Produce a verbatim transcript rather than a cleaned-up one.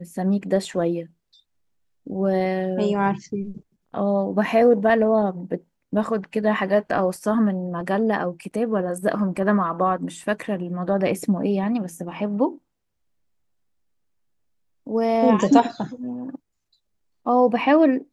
السميك ده شوية. و ايوه عارفة. اه وبحاول بقى اللي هو بت- باخد كده حاجات اوصاها من مجلة او كتاب والزقهم كده مع بعض، مش فاكرة الموضوع ده اسمه ايه يعني، بس بحبه. ده وعندي تحفة. اه وبحاول